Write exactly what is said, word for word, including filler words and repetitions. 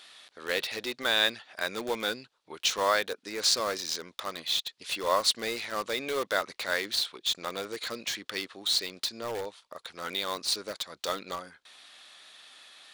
A red-headed man and the woman were tried at the assizes and punished. If you ask me how they knew about the caves, which none of the country people seemed to know of, I can only answer that I don't know.